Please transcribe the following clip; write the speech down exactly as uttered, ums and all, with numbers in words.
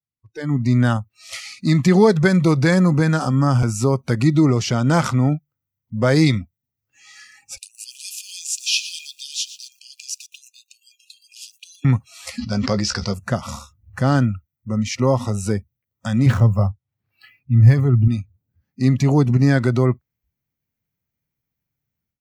אותנו דינה. אם תראו את בן דודנו בן האמה הזאת, תגידו לו שאנחנו באים. דן פגיס כתב כך, כאן במשלוח הזה אני חווה עם הבל בני, אם תראו את בני הגדול